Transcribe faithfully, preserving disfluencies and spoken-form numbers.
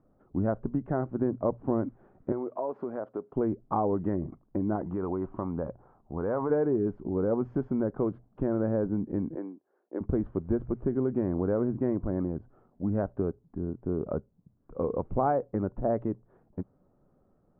We have to be confident up front, and we also have to play our game and not get away from that. Whatever that is, whatever system that Coach Canada has in, in, in, in place for this particular game, whatever his game plan is, we have to, to, to uh, uh, apply it and attack it. And